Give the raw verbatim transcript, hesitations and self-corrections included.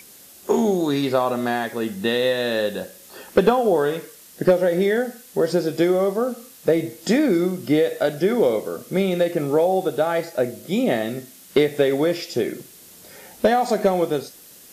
Ooh, he's automatically dead. But don't worry, because right here, where it says a do-over, they do get a do-over, meaning they can roll the dice again if they wish to. They also come with this